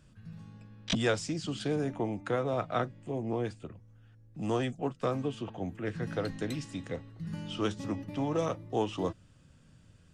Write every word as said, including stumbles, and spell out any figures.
Y así sucede con cada acto nuestro, no importando sus complejas características, su estructura o su